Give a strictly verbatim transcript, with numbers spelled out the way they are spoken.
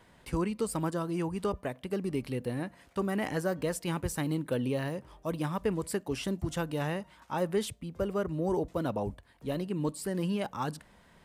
Theory तो समझ आ गई होगी, तो अब प्रैक्टिकल भी देख लेते हैं। तो मैंने एज अ गेस्ट यहाँ पे साइन इन कर लिया है और यहाँ पे मुझसे क्वेश्चन पूछा गया है, I wish people were more open about, यानी कि मुझसे नहीं है, आज